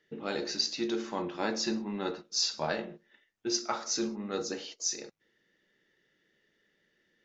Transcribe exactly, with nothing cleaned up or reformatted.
Weil existierte von dreizehnhundertzwei bis achtzehnhundertsechzehn.